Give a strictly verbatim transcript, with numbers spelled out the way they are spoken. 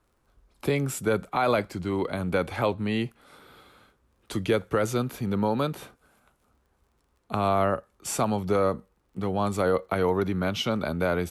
things that I like to do and that help me to get present in the moment are some of the the ones I I already mentioned, and that is